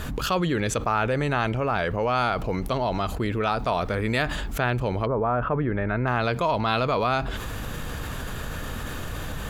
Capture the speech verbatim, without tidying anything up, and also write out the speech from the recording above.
เข้าไปอยู่ในสปาได้ไม่นานเท่าไหร่เพราะว่าผมต้องออกมาคุยธุระต่อแต่ทีเนี้ยแฟนผมเขาแบบว่าเข้าไปอยู่ในนั้นนานแล้วก็ออกมาแล้วแบบว่า